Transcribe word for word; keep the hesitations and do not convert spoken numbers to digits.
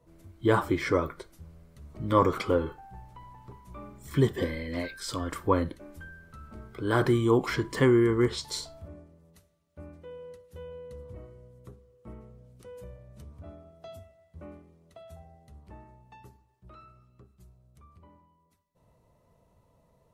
Yuffie shrugged. Not a clue. Flippin' heck, sighed Wen. Bloody Yorkshire terrorists.